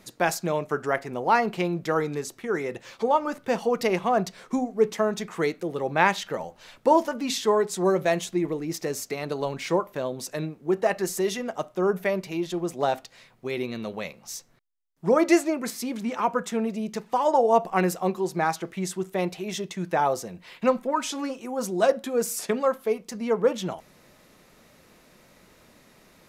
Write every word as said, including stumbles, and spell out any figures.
is best known for directing The Lion King during this period, along with Pehote Hunt, who returned to create The Little Match Girl. Both of these shorts were eventually released as standalone short films, and with that decision, a third Fantasia was left waiting in the wings. Roy Disney received the opportunity to follow up on his uncle's masterpiece with Fantasia two thousand, and unfortunately it was led to a similar fate to the original.